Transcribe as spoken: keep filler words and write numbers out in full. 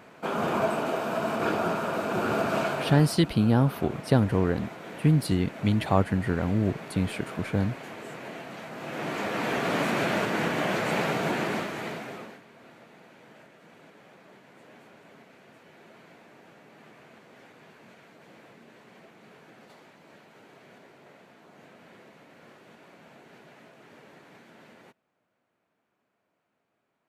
山西平阳府绛州人，军籍，明朝政治人物、进士出身。